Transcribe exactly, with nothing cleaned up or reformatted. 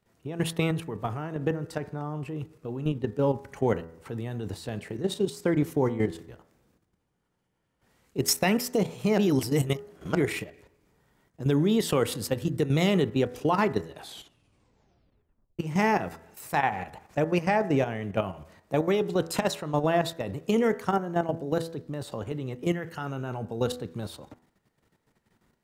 He understands we're behind a bit on technology, but we need to build toward it for the end of the century. This is thirty-four years ago. It's thanks to him in leadership and the resources that he demanded be applied to this. We have THAAD, that we have the Iron Dome, that we're able to test from Alaska, an intercontinental ballistic missile hitting an intercontinental ballistic missile.